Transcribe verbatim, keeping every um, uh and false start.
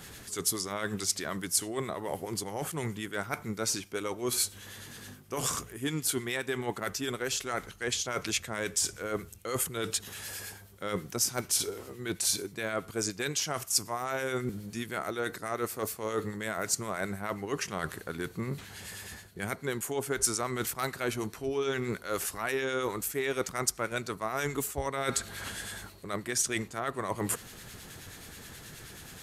sozusagen, dass die Ambitionen, aber auch unsere Hoffnung, die wir hatten, dass sich Belarus doch hin zu mehr Demokratie und Rechtsstaatlichkeit äh, öffnet. Äh, das hat mit der Präsidentschaftswahl, die wir alle gerade verfolgen, mehr als nur einen herben Rückschlag erlitten. Wir hatten im Vorfeld zusammen mit Frankreich und Polen äh, freie und faire, transparente Wahlen gefordert. Und am gestrigen Tag und auch im